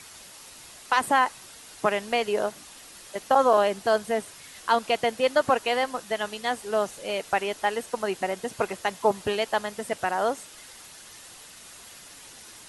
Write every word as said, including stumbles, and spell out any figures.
pasa por en medio de todo. Entonces, aunque te entiendo por qué de, denominas los eh, parietales como diferentes, porque están completamente separados,